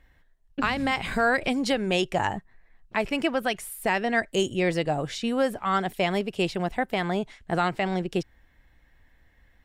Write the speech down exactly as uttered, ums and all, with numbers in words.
I met her in Jamaica. I think it was like seven or eight years ago. She was on a family vacation with her family. I was on a family vacation.